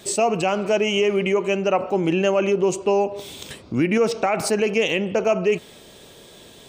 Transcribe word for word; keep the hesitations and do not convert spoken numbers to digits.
सब जानकारी ये वीडियो के अंदर आपको मिलने वाली है दोस्तों। वीडियो स्टार्ट से लेके एंड तक आप देख